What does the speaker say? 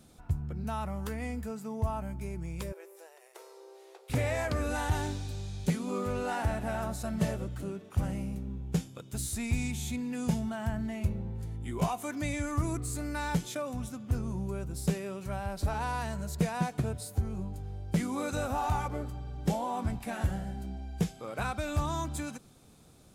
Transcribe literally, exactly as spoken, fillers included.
but not a ring, cause the water gave me everything. Caroline, you were a lighthouse I never could claim, but the sea, she knew my name. You offered me roots and I chose the blue, where the sails rise high and the sky cuts through. You were the harbor, warm and kind, but I belong to the